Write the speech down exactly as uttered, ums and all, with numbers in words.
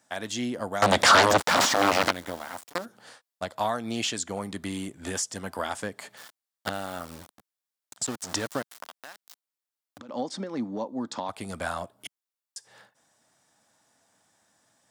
strategy around the kind of customers we're going to go after. Like our niche is going to be this demographic. Um, so it's different from that. But ultimately what we're talking about is